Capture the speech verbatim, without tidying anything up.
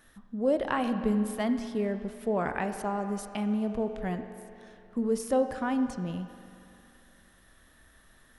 Would I had been sent here before I saw this amiable prince, who was so kind to me.